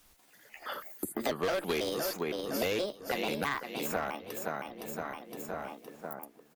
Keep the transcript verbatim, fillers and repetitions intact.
The roadways may, may not be designed, designed, designed, designed, designed.